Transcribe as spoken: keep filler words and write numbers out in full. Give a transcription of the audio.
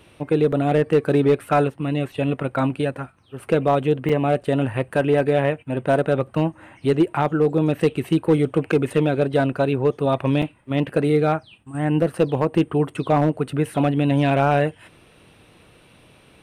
के लिए बना रहे थे। करीब एक साल मैंने उस चैनल पर काम किया था, उसके बावजूद भी हमारा चैनल हैक कर लिया गया है। मेरे प्यारे प्यारे भक्तों, यदि आप लोगों में से किसी को यूट्यूब के विषय में अगर जानकारी हो तो आप हमें कमेंट करिएगा। मैं अंदर से बहुत ही टूट चुका हूँ, कुछ भी समझ में नहीं आ रहा है।